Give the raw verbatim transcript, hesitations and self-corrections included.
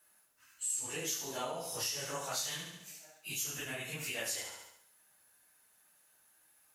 Zure esku dago Jose Rojasen itzulpenarekin fidatzea.